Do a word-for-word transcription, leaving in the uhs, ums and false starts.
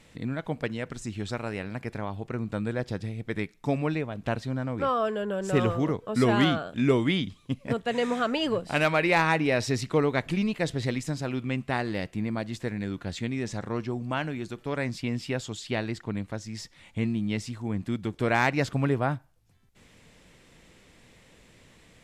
en una compañía prestigiosa radial en la que trabajo preguntándole a ChatGPT cómo levantarse a una novia. No, no, no, no. Se lo juro, o lo sea, vi, lo vi. No tenemos amigos. Ana María Arias es psicóloga clínica, especialista en salud mental, tiene magíster en educación y desarrollo humano y es doctora en ciencias sociales con énfasis en niñez y juventud. Doctora Arias, ¿cómo le va?